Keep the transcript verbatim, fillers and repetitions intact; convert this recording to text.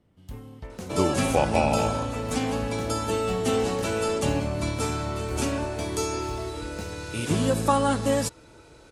الفهار. Iria falar desse